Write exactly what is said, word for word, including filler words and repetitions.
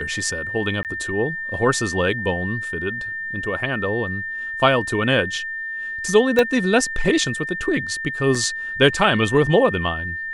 she said, holding up the tool, a horse's leg bone fitted into a handle and filed to an edge. "'Tis only that they've less patience with the twigs, because their time is worth more than mine."